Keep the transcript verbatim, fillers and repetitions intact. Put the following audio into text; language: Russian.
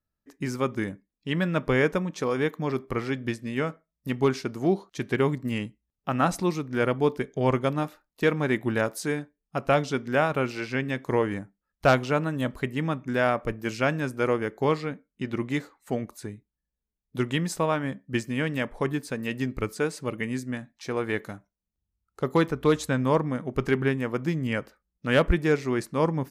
из воды. Именно поэтому человек может прожить без нее не больше двух-четырех дней. Она служит для работы органов, терморегуляции, а также для разжижения крови. Также она необходима для поддержания здоровья кожи и других функций. Другими словами, без нее не обходится ни один процесс в организме человека. Какой-то точной нормы употребления воды нет, но я придерживаюсь нормы